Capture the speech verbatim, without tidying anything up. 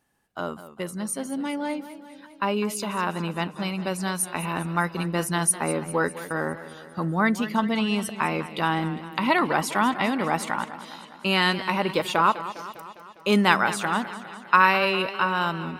of businesses in my life. I used to have an event planning business. I had a marketing business. I have worked for home warranty companies. I've done, I had a restaurant. I owned a restaurant and I had a gift shop in that restaurant. I, um,